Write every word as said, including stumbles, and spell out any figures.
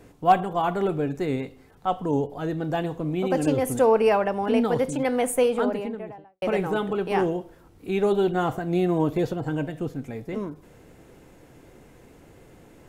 వాటిని ఒక ఆర్డర్లో పెడితే అప్పుడు అది మన దానికి ఒక మీనింగ్, చిన్న స్టోరీ అవడమో లేకపోతే చిన్న మెసేజ్ ఓరియంటెడ్. ఫర్ ఎగ్జాంపుల్ ఇప్పుడు ఈ రోజు నా నేను చేస్తున్న సంఘటన చూసినట్లయితే